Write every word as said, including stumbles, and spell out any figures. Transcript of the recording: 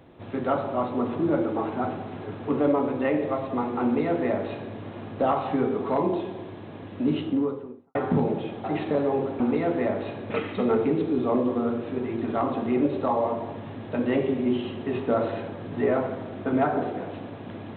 für das, was man früher gemacht hat. Und wenn man bedenkt, was man an Mehrwert dafür bekommt, nicht nur zum Zeitpunkt Einstellung an Mehrwert, sondern insbesondere für die gesamte Lebensdauer, dann denke ich, ist das sehr bemerkenswert.